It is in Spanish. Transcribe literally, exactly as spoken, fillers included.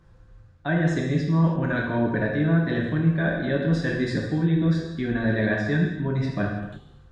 Hay asimismo una cooperativa telefónica y otros servicios públicos y una delegación municipal.